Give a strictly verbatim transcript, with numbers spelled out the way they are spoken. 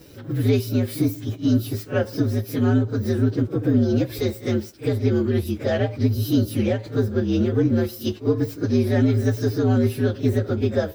Września wszystkich pięciu sprawców zatrzymano pod zarzutem popełnienia przestępstw. Każdemu grozi kara do dziesięciu lat pozbawienia wolności. Wobec podejrzanych zastosowano środki zapobiegawcze.